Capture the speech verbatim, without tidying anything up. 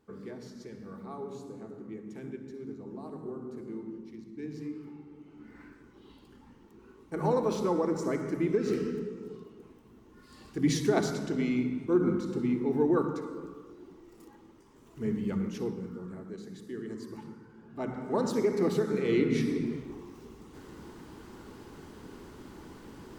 Her guests in her house, they have to be attended to. There's a lot of work to do. She's busy. And all of us know what it's like to be busy, to be stressed, to be burdened, to be overworked. Maybe young children don't have this experience, but, but once we get to a certain age,